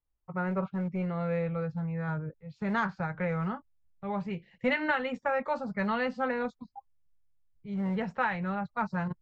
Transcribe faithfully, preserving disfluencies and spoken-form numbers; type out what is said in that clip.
Departamento Argentino de lo de Sanidad, eh, SENASA, creo, ¿no? Algo así. Tienen una lista de cosas que no les sale dos cosas y ya está, y no las pasan.